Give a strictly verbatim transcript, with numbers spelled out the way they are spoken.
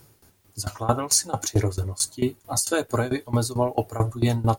Zakládal si na přirozenosti a své projevy omezoval opravdu jen na